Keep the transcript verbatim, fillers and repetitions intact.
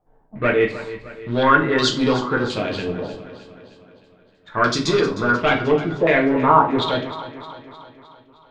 But it, one is we don't criticize anybody. It's hard to do. Matter of fact, once you say I will not, you'll start to